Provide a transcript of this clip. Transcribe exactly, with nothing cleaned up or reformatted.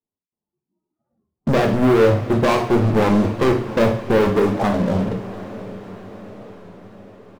That year, the Doctors won the first Best Play daytime Emmy.